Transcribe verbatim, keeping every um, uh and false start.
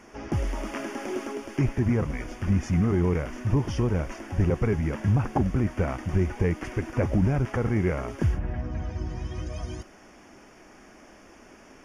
Este viernes, diecinueve horas, dos horas de la previa más completa de esta espectacular carrera.